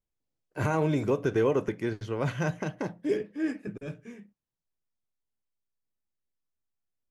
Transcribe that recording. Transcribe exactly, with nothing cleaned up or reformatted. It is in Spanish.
Ah, un lingote de oro te quieres robar.